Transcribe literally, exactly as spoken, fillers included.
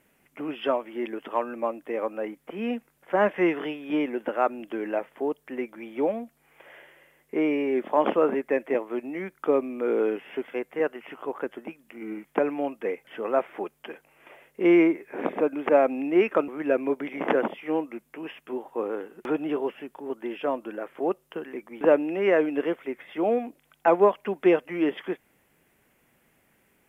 douze janvier, le tremblement de terre en Haïti. Fin février, le drame de La Faute, l'Aiguillon. Et Françoise est intervenue comme euh, secrétaire des secours catholiques du Talmondais sur La Faute. Et ça nous a amené, quand on a vu la mobilisation de tous pour euh, venir au secours des gens de La Faute, l'Aiguillon, nous a amené à une réflexion. Avoir tout perdu, est-ce que